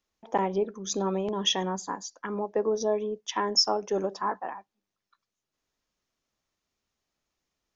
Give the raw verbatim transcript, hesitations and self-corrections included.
در یک روزنامه ناشناس است، اما بگذارید چند سال جلوتر برویم.